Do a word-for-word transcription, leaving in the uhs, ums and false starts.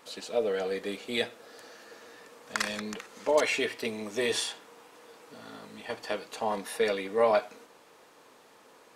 this other L E D here, and by shifting this um, you have to have it timed fairly right.